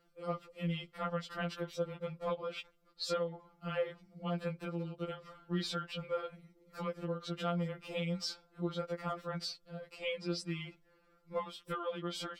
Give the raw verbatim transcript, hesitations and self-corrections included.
of any conference transcripts that have been published. So I went and did a little bit of research in the collected works of John Maynard Keynes, who was at the conference. Uh, Keynes is the most thoroughly researched